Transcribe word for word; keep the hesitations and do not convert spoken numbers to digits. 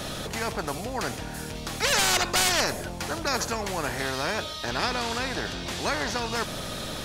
You up in the morning, get out of bed. Them ducks don't want to hear that, and I don't either. Larry's over there